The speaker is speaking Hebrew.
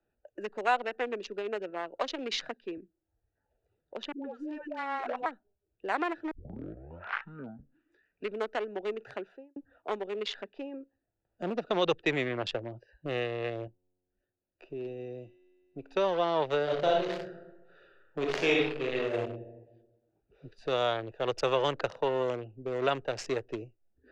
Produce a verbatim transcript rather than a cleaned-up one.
זה קורה הרבה פעמים במשוגעים לדבר, או שהם נשחקים, או שהם עושים את ה... למה אנחנו לבנות על מורים מתחלפים, או מורים נשחקים? אני דווקא מאוד אופטימי ממה שאמרת. כי מקצוע הוראה עובר תהליך. הוא התחיל כמקצוע, נקרא לו צווארון כחול, בעולם תעשייתי.